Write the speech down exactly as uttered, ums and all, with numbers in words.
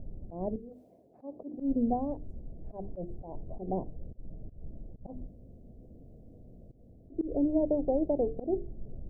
bodies, how could we not have this thought come up? Could be any other way that it wouldn't?